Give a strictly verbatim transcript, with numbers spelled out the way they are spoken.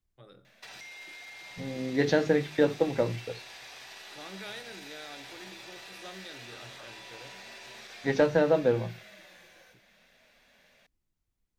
Hmm, geçen seneki fiyatta mı kalmışlar? Kanka aynen ya. Alkolü yüzde otuz zam geldi aşağı yukarı. Geçen seneden beri mi?